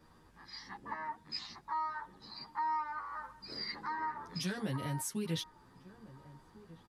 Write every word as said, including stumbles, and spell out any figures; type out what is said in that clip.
German and Swedish.